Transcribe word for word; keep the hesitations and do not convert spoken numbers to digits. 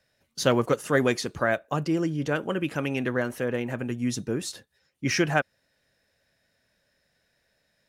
So we've got three weeks of prep. Ideally, you don't want to be coming into round thirteen having to use a boost. You should have